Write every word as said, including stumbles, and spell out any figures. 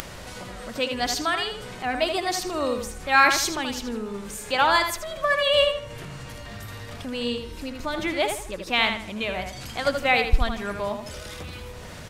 We're taking the shmoney, and we're making the shmoves. There are shmoney shmoves. Get all that sweet money! Can we, can we plunger this? Yeah, we can. I knew it. It looks very plungerable.